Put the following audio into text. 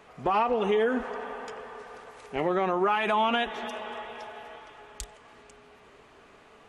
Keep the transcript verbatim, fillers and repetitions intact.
bottle here, and we're going to write on it